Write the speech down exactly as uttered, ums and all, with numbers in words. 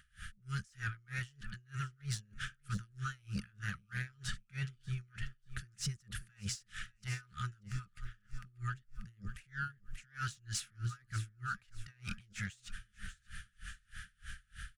want to have imagined another reason for the lay of that round, good-humored, contented face down on the book board than pure drowsiness for lack of work-day interest.